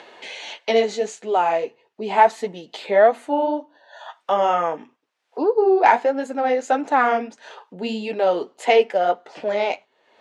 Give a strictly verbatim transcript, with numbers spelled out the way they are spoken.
And it's just like, we have to be careful. Um, ooh, I feel this in a way. Sometimes we, you know, take a plant